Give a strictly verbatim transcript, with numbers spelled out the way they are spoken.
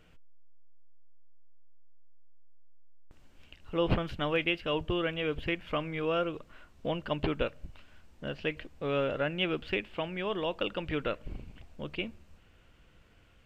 Hello friends, now I teach how to run a website from your own computer. That's like uh, run a website from your local computer. Okay.